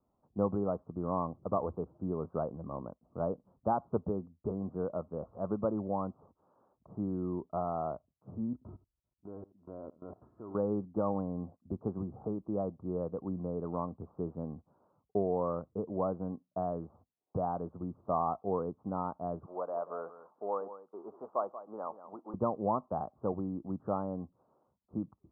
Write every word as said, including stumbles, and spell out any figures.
Nobody likes to be wrong about what they feel is right in the moment, right? That's the big danger of this. Everybody wants to uh, keep the, the, the charade going because we hate the idea that we made a wrong decision, or it wasn't as bad as we thought, or it's not as whatever, or it's, it's just like, you know, we, we don't want that. So we, we try and keep